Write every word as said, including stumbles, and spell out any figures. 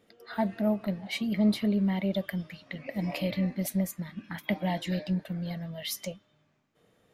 Heartbroken, she eventually married a competent and caring businessman after graduating from university.